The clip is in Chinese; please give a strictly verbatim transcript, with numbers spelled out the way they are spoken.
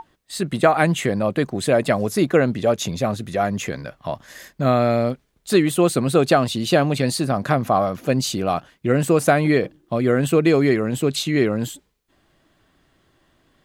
是比较安全的、哦，对股市来讲，我自己个人比较倾向是比较安全的。好、哦，那至于说什么时候降息，现在目前市场看法分歧了，有人说三月，哦，有人说六月，有人说七月，有人